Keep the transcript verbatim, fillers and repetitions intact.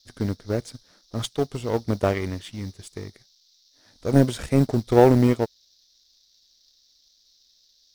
te kunnen kwetsen, dan stoppen ze ook met daar energie in te steken. Dan hebben ze geen controle meer op